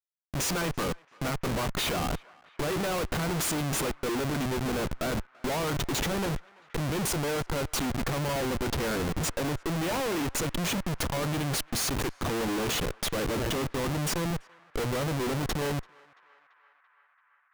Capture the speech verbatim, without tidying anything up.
The sniper, not the buckshot. Right now it kind of seems like the liberty movement at, at large is trying to convince America to become all libertarians. And in reality, it's like you should be targeting specific coalitions, right? Like Joe Jorgensen, or Reverend Libertarian